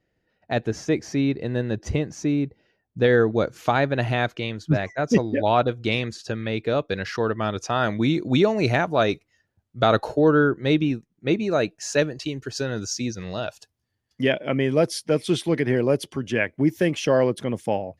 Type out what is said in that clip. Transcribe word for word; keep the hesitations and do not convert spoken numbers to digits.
at the sixth seed, and then the tenth seed, they're what, five and a half games back. That's a yeah. lot of games to make up in a short amount of time. We we only have like about a quarter, maybe maybe like seventeen percent of the season left. Yeah, I mean, let's let's just look at here. Let's project. We think Charlotte's going to fall.